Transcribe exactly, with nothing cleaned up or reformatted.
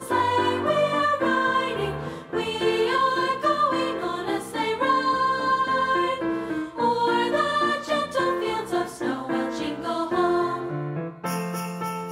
Sleigh we're riding, we are going on a sleigh ride. O'er the gentle fields of snow we'll jingle home.